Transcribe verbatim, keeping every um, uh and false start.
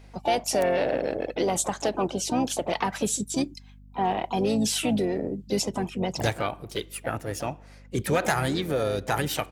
En fait, euh, la start-up en question, qui s'appelle Apricity, euh, elle est issue de, de cet incubateur. D'accord, ok, super intéressant. Et toi, tu arrives euh, sur